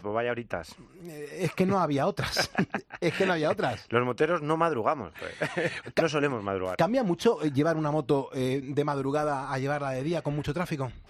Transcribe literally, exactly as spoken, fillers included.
Pues vaya horitas. Es que no había otras. Es que no había otras. Los moteros no madrugamos. Pues. No solemos madrugar. ¿Cambia mucho llevar una moto eh, de madrugada a llevarla de día con mucho tráfico?